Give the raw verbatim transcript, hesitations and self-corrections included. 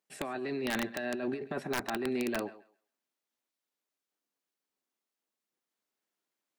بس علمني يعني انت لو جيت مثلا هتعلمني ايه لو